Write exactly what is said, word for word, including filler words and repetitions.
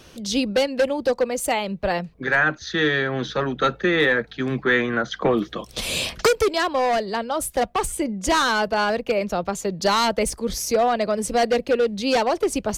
G, benvenuto come sempre. Grazie, un saluto a te e a chiunque è in ascolto. Continuiamo la nostra passeggiata, perché insomma passeggiata, escursione, quando si parla di archeologia a volte si passa